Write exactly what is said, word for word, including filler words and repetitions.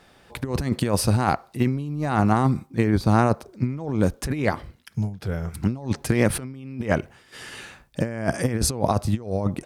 Och då tänker jag så här. I min hjärna är det så här att noll tre noll tre noll tre för min del eh, är det så att jag